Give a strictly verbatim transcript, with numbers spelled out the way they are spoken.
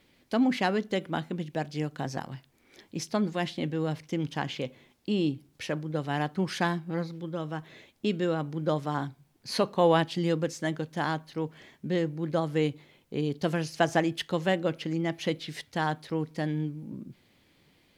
to musiały te gmachy być bardziej okazałe. I stąd właśnie była w tym czasie i przebudowa ratusza, rozbudowa, i była budowa Sokoła, czyli obecnego teatru, były budowy y, Towarzystwa Zaliczkowego, czyli naprzeciw teatru ten